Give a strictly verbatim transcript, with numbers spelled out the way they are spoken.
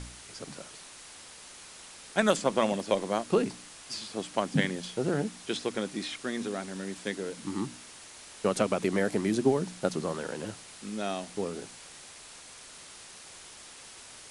sometimes. I know something I want to talk about. Please. This is so spontaneous. That's all right. Just looking at these screens around here made me think of it. Mm-hmm. You want to talk about the American Music Awards? That's what's on there right now. No. What was it?